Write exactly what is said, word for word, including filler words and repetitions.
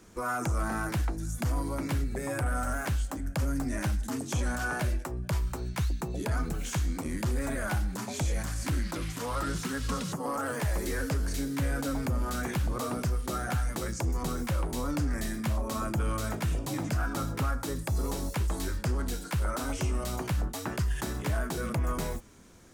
В глазах ты снова набираешь, никто не отвечает. Я больше не верю обещать. Светофоры, светофоры, я еду к себе домой. В розовой ай восьмой, довольный молодой. Не надо плакать в трубку, все будет хорошо. Я верну